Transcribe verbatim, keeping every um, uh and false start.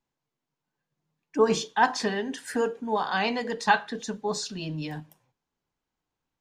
Durch Atteln führt nur eine getaktete Buslinie.